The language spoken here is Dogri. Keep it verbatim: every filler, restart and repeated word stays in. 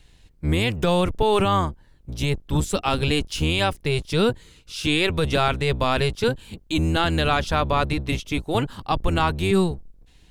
में डौर-भौर आं जे तुस अगले छें हफ्तें च शेयर बजार दे बारे च इन्ना निराशावादी द्रिश्टीकोण अपनागेओ।